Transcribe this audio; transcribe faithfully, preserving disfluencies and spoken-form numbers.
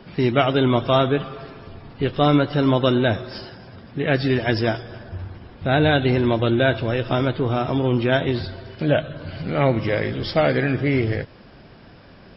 في بعض المقابر إقامة المظلات لأجل العزاء، فهل هذه المظلات وإقامتها أمر جائز؟ لا، ما هو جائز، وصادر فيه